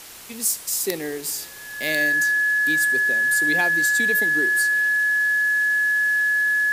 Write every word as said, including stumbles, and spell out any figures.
saves sinners and eats with them. So we have these two different groups.